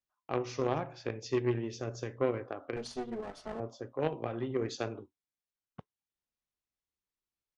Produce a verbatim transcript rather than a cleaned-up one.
Auzoak sentsibilizatzeko eta presioa zabaltzeko balio izan du.